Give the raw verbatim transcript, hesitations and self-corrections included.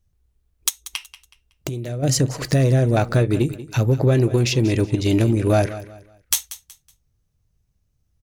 Tindabaasa kukutahira aha rwakabiri ahabw'okuba nibwo nshemereire kugyenda omu irwariro.